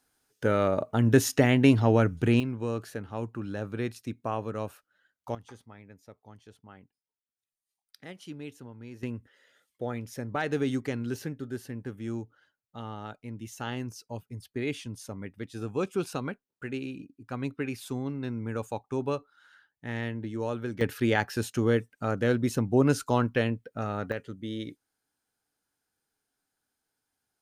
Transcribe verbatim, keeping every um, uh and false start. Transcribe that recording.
The understanding how our brain works and how to leverage the power of conscious mind and subconscious mind. And she made some amazing points. And by the way, you can listen to this interview uh, in the Science of Inspiration Summit, which is a virtual summit, pretty coming pretty soon in mid of October, and you all will get free access to it. Uh, there will be some bonus content uh, that will be